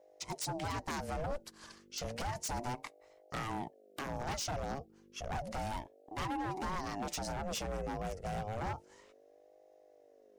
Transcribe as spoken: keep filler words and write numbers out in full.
את סוגיית האבלות של גר צדק על ההורה שלו שלא התגייר. גם אם הוא התגייר, האמת שזה לא משנה אם ההורה התגייר או לא,